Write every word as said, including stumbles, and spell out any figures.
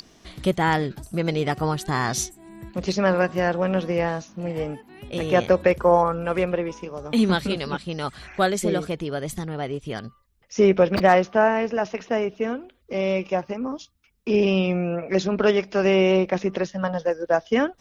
¿Qué tal? Bienvenida, ¿cómo estás? Muchísimas gracias, buenos días, muy bien. Aquí eh, a tope con Noviembre Visigodo. Imagino, imagino. ¿Cuál es sí. el objetivo de esta nueva edición? Sí, pues mira, esta es la sexta edición eh, que hacemos y es un proyecto de casi tres semanas de duración